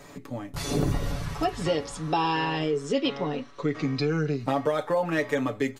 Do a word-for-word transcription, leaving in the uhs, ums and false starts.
Point. Quick Zips by Zippy Point. Quick and dirty. I'm Brock Romanek. I'm a big